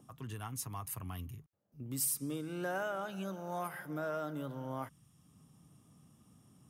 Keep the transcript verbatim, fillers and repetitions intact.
अतुल जनान समात फरमाएंगे। बिस्मिल्लाहिर्रहमानिर्रहीम।